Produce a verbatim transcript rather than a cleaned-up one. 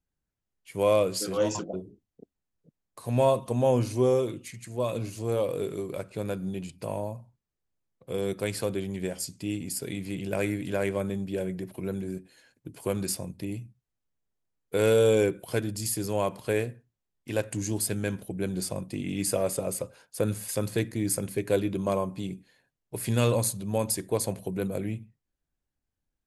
Tu vois, C'est c'est vrai, genre, c'est euh, comment, comment un joueur, tu, tu vois, un joueur euh, euh, à qui on a donné du temps, euh, quand il sort de l'université, il, sort- il, il arrive, il arrive en N B A avec des problèmes de, des problèmes de santé. Euh, près de dix saisons après, il a toujours ces mêmes problèmes de santé et ça, ça, ça, ça ne, ça ne fait que, ça ne fait qu'aller de mal en pire. Au final, on se demande c'est quoi son problème à lui.